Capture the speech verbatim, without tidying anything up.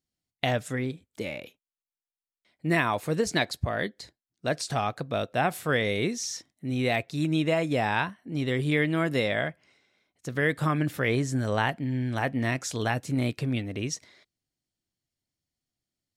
every day. Now, for this next part, let's talk about that phrase, ni de aquí ni de allá, neither here nor there. It's a very common phrase in the Latin, Latinx, Latine communities.